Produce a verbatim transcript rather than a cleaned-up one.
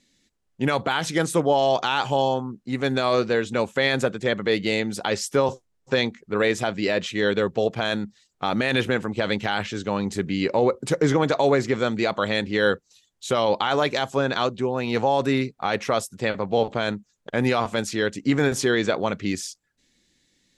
you know, backs against the wall at home, even though there's no fans at the Tampa Bay games, I still think the Rays have the edge here. Their bullpen uh, management from Kevin Cash is going to be is going to always give them the upper hand here. So I like Eflin outdueling Eovaldi. I trust the Tampa bullpen and the offense here to even the series at one apiece.